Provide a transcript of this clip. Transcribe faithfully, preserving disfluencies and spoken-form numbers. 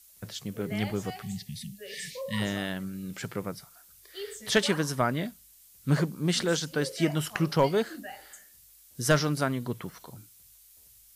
też nie, by, nie były w odpowiedni sposób e, przeprowadzone. Trzecie wyzwanie, my, myślę, że to jest jedno z kluczowych, zarządzanie gotówką.